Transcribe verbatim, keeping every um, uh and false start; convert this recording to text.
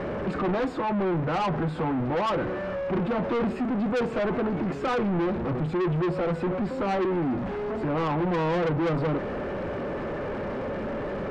Eles começam a mandar o pessoal embora porque a torcida adversária também tem que sair, né? A torcida adversária sempre sai, sei lá, uma hora, duas horas